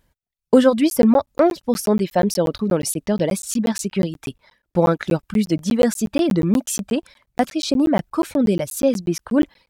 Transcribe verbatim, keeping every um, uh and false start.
Aujourd'hui, seulement onze pour cent des femmes se retrouvent dans le secteur de la cybersécurité. Pour inclure plus de diversité et de mixité, Patrice Chenim a cofondé la C S B School,